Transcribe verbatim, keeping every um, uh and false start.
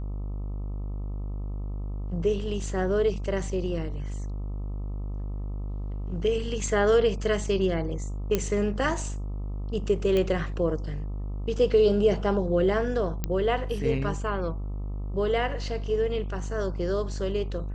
Deslizadores traseriales. Deslizadores traseriales. Te sentás y te teletransportan. Viste que hoy en día estamos volando. Volar es del Sí. pasado. Volar ya quedó en el pasado, quedó obsoleto.